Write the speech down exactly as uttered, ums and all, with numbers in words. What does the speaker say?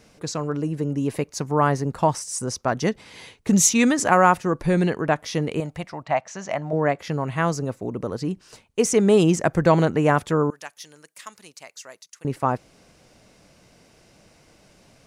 focus on relieving the effects of rising costs this budget. Consumers are after a permanent reduction in petrol taxes and more action on housing affordability. S M Es are predominantly after a reduction in the company tax rate to twenty-five percent.